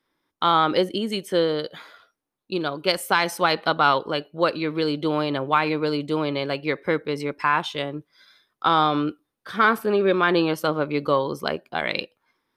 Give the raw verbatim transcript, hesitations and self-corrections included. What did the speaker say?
Um, it's easy to, you know, get sideswiped about like what you're really doing and why you're really doing it, like your purpose, your passion. Um, constantly reminding yourself of your goals. Like, all right,